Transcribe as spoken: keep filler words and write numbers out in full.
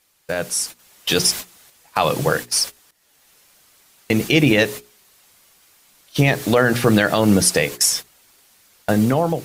That's just how it works. An idiot can't learn from their own mistakes. A normal